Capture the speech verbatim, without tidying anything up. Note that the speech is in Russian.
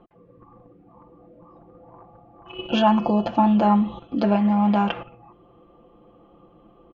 Жан-Клод Ван Дамм. Двойной удар.